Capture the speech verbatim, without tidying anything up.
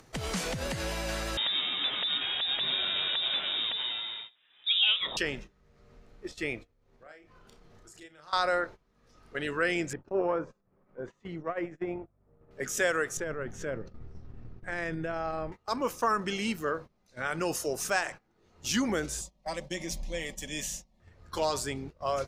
Changing. It's changing, right? It's getting hotter. When it rains, it pours. The sea rising, et cetera, et cetera, et cetera. And um, I'm a firm believer, and I know for a fact, humans are the biggest player to this causing uh,